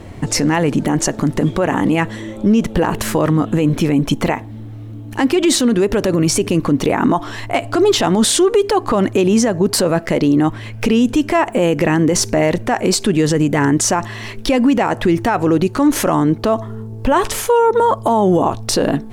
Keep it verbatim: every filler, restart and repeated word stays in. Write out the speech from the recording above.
nazionale di danza contemporanea N I D Platform duemilaventitré. Anche oggi sono due protagonisti che incontriamo e cominciamo subito con Elisa Guzzo-Vaccarino, critica e grande esperta e studiosa di danza, che ha guidato il tavolo di confronto Platform o What?